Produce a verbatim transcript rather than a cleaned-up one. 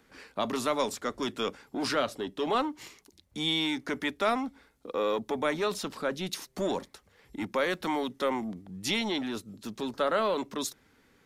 образовался какой-то ужасный туман, и капитан э, побоялся входить в порт. И поэтому там день или полтора он просто